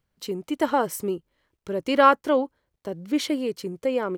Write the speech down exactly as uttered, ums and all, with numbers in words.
चिन्तितः अस्मि, प्रतिरात्रौ तद्विषये चिन्तयामि।